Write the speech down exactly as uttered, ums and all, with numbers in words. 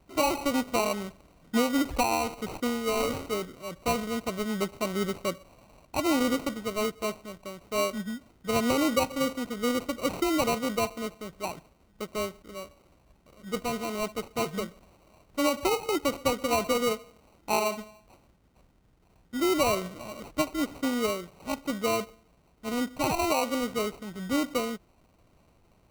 person from movie stars to C E Os to uh, presidents of different books on leadership. I think leadership is a very personal thing. So mm-hmm. there are many definitions of leadership. Assume that every definition is right, because you know it depends on your perspective. Mm-hmm. From a personal perspective, I tell you, um, leaders, uh, especially C E Os, have to get an entire organization to do things